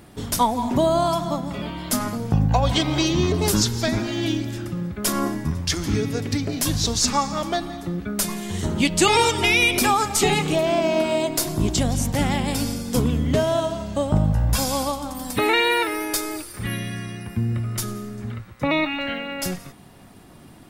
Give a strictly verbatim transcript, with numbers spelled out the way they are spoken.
On board. All you need is faith to hear the diesels humming. You don't need no ticket, you just thank the Lord.